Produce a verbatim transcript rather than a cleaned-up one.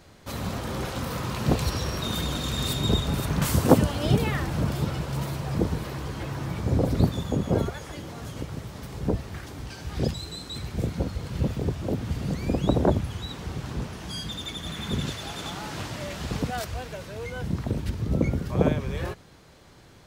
Hola, bienvenido.